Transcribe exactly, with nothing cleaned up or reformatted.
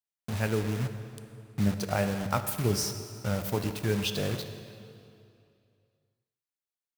an Halloween mit einem Abfluss äh, vor die Türen stellt.